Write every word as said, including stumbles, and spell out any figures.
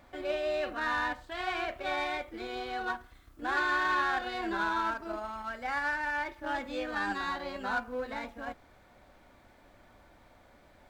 Ліва шепетлива, на ринок гулять ходила, на ринок гулять ходила.